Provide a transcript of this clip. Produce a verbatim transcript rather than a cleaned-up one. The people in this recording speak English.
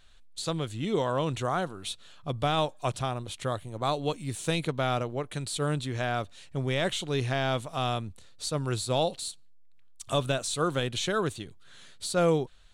some of you, our own drivers, about autonomous trucking, about what you think about it, what concerns you have. And we actually have um, some results of that survey to share with you. So